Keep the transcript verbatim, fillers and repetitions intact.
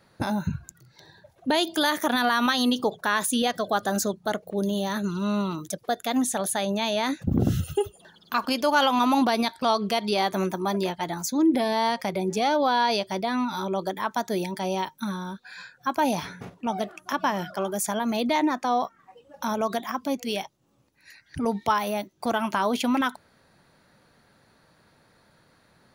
Uh. Baiklah, karena lama ini kok kasih ya kekuatan super kuni ya. Hmm, cepet kan selesainya ya. Aku itu kalau ngomong banyak logat ya teman-teman, ya kadang Sunda, kadang Jawa, ya kadang uh, logat apa tuh yang kayak uh, apa ya, logat apa kalau gak salah Medan atau uh, logat apa itu ya, lupa ya, kurang tahu. Cuman aku